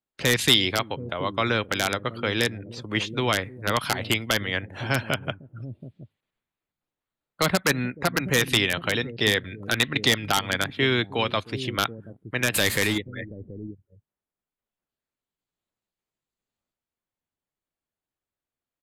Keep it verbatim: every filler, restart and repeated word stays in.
เพลย์สี่ครับผมแต่ว่าก็เลิกไปแล้วแล้วก็เคยเล่นสวิชด้วยแล้วก็ขายทิ้งไปเหมือนกัน อ๋อ ก็ถ้าเป็นถ้าเป็นเพย์สี่เนี่ยเคยเล่นเกมอันนี้เป็นเกมดังเลยนะชื่อ Ghost of Tsushima ไม่แน่ใจเคยได้ยินไหม